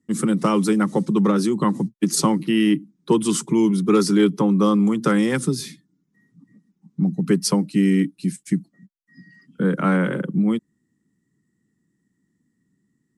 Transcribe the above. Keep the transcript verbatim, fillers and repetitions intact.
enfrentá-los aí na Copa do Brasil, que é uma competição que todos os clubes brasileiros estão dando muita ênfase, uma competição que, que fica é, é, muito